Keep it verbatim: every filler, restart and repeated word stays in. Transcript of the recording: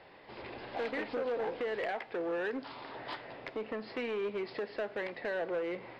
So here's the little kid afterward. You can see he's just suffering terribly.